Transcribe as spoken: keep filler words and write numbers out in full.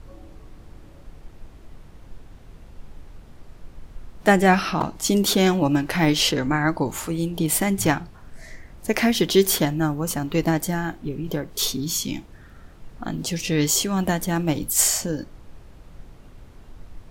大家好，今天我们开始马尔谷福音第三讲。在开始之前呢，我想对大家有一点提醒，嗯，就是希望大家每次